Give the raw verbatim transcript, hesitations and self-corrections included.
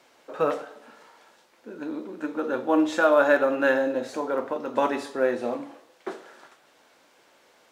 Put, they've got the one shower head on there and they've still got to put the body sprays on.